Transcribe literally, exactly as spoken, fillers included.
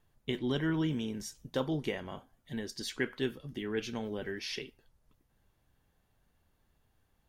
It literally means double gamma and is descriptive of the original letter's shape.